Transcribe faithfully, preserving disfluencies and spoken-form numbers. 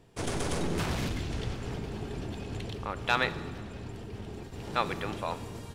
Oh, damn it. That'll be done for.